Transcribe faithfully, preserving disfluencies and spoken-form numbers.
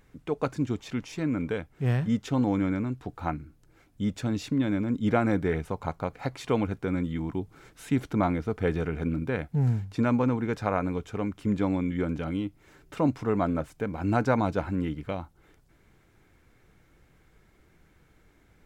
똑같은 조치를 취했는데 예. 이천오 년에는 북한, 이천십 년에는 이란에 대해서 각각 핵실험을 했다는 이유로 스위프트망에서 배제를 했는데 음. 지난번에 우리가 잘 아는 것처럼 김정은 위원장이 트럼프를 만났을 때 만나자마자 한 얘기가